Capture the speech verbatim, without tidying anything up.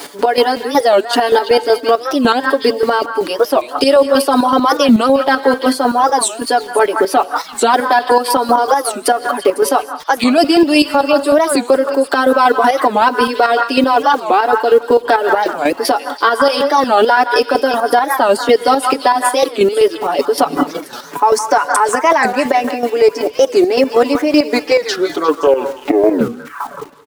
बढेर दुई हजार छयानब्बे दशमलव तीन आठको बिन्दुमा पुगेको छ। तेह्र उपसमूहमध्ये नौवटाको उपसमूहका सूचक बढेको छ, चारवटाको समूहका सूचक घटेको छ। अघिल्लो दिन दुई खर्ब चौरासी करोडको कारोबार भएकोमा बिहिबार तीन अर्ब बाह्र करोडको कारोबार भएको छ। आज एकाउन्न लाख एकहत्तर हजार सात सय दस किता शेयर किनबेच भएको छ। हवस् त आजका लागि ब्याङ्किङ बुलेटिन यति नै। भोलि फेरि वित्तीय क्षेत्रका